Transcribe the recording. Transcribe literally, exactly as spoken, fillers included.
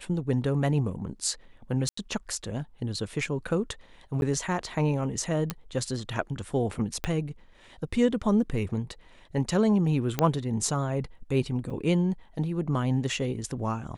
from the window many moments, when Mister Chuckster, in his official coat, and with his hat hanging on his head, just as it happened to fall from its peg, appeared upon the pavement, and telling him he was wanted inside, bade him go in, and he would mind the chaise the while.